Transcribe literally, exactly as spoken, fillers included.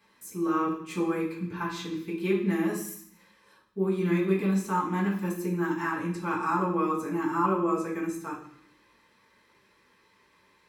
It's love, joy, compassion, forgiveness. Well, you know, we're going to start manifesting that out into our outer worlds, and our outer worlds are going to start